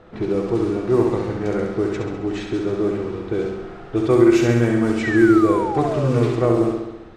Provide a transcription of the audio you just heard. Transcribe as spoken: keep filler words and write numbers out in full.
Da poduzmemo bilo kakve mjere koje će omogućiti da dođemo do, te, do tog rješenja, imajući u vidu da je potpuno neopravdan